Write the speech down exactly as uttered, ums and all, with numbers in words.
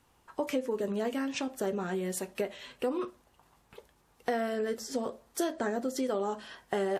屋企附近嘅一間 shop 仔買嘢食嘅。咁誒、呃，你所即係大家都知道啦。誒、呃，